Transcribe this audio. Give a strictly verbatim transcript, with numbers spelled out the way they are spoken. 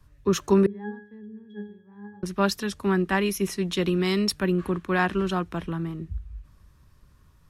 Us convidem a fer-nos arribar els vostres comentaris i suggeriments per incorporar-los al Parlament.